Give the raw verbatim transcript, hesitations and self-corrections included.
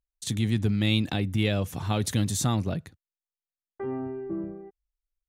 to give you the main idea of how it's going to sound like.